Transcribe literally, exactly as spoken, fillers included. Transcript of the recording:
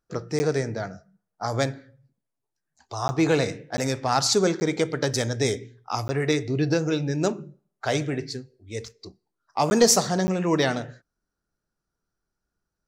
പ്രത്യേകത എന്താണ്? അവൻ പാപികളെ അല്ലെങ്കിൽ പാർശ്വവൽക്കരിക്കപ്പെട്ട ജനതയെ അവരുടെ ദുരിതങ്ങളിൽ നിന്നും കൈപിടിച്ച് ഉയർത്തും. അവന്റെ സഹനങ്ങളിലൂടെയാണ്